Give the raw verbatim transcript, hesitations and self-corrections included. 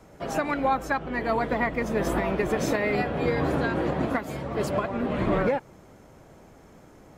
Someone walks up and they go, what the heck is this thing? Does it say press this button? Or? Yeah.